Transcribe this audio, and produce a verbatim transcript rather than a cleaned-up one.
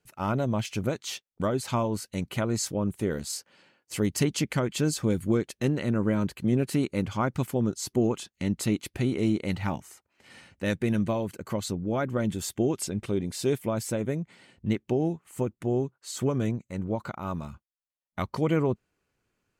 with Anna Mashtovich, Rose Hulls and Kelly Swan Ferris, three teacher coaches who have worked in and around community and high-performance sport and teach P E and health. They have been involved across a wide range of sports, including surf lifesaving, netball, football, swimming and waka ama. Our kōrero